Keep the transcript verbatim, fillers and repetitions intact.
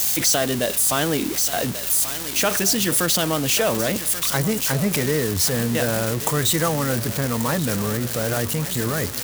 excited that finally, excited that finally. Chuck, this is your first time on the show, right? I think I think it is, and yeah. uh, of course you don't want to depend on my memory, but I think you're right.